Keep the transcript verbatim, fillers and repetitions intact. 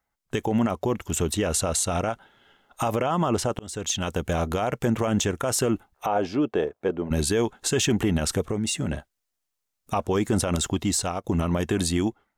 De comun acord cu soția sa, Sara, Avraam a lăsat-o însărcinată pe Agar pentru a încerca să-l ajute pe Dumnezeu să-și împlinească promisiunea. Apoi, când s-a născut Isaac un an mai târziu,